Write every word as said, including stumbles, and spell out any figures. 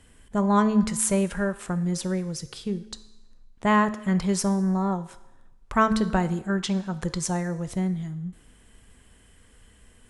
The longing to save her from misery was acute. That and his own love, prompted by the urging of the desire within him.